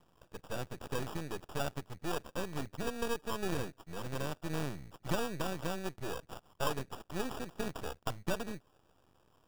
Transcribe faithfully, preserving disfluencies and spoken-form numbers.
The traffic station gets traffic report every ten minutes on the eight, morning and afternoon. Going by John Report, an exclusive feature of W